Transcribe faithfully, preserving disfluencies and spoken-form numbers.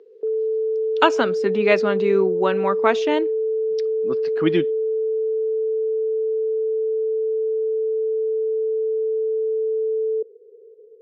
Awesome. So do you guys want to do one more question? Let's, can we do...